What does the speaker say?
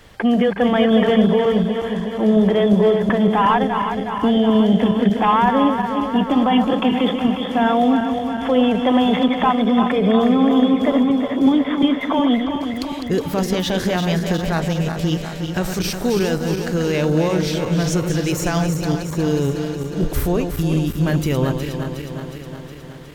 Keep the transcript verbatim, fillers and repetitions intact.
que me deu também um grande gozo, um grande gozo cantar e interpretar, e também para quem fez produção foi também arriscar-nos um bocadinho e estamos muito felizes com isso. Vocês realmente trazem aqui a frescura do que é hoje, mas a tradição do que, o que foi e mantê-la.